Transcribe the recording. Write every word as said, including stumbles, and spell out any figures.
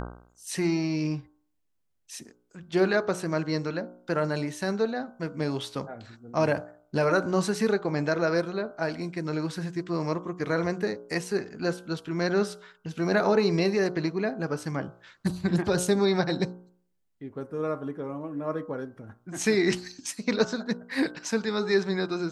Sí, sí, yo la pasé mal viéndola, pero analizándola me, me gustó. Ah, sí, es verdad. Ahora, la verdad, no sé si recomendarla verla a alguien que no le gusta ese tipo de humor, porque realmente ese, las, los primeros, las primera hora y media de película la pasé mal. La pasé muy mal. ¿Y cuánto dura la película? Una una hora y cuarenta. Sí, sí, los, ulti- los últimos diez minutos